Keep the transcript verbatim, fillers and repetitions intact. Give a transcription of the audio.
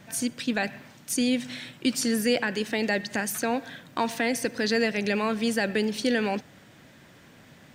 privatives utilisées à des fins d'habitation. Enfin, ce projet de règlement vise à bonifier le montant